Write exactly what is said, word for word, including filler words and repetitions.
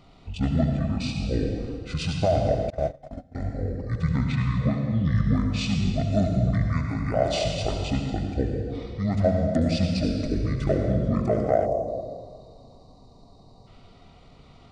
这问题的时候，其实大脑它可能哦一定的几率会误以为是我们颚骨里面的牙齿产生疼痛，因为它们都是走同一条路回到大脑。